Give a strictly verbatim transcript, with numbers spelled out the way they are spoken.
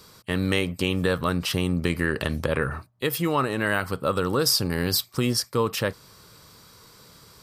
and make Game Dev Unchained bigger and better. If you want to interact with other listeners, please go check